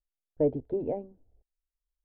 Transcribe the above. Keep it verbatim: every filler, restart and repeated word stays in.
redigering